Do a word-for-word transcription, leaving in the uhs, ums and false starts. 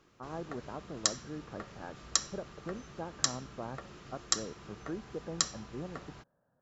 Upgrade without the luxury price tag. Hit up quince dot com slash upgrade for free shipping and three hundred sixty